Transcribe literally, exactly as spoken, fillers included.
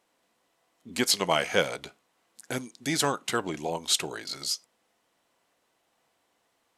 gets into my head, and these aren't terribly long stories, is